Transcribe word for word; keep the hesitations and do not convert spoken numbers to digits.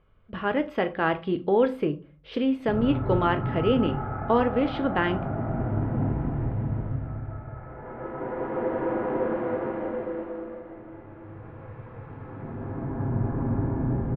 भारत सरकार की ओर से श्री समीर कुमार खरे ने और विश्व बैंक